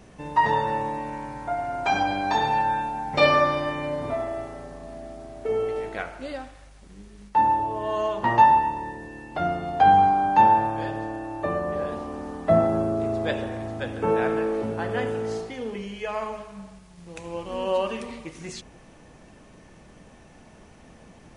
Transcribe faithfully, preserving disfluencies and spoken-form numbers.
Ja, ja. Oh. Yes. Yes. It's better. It's better. And, and I think still young. It's this.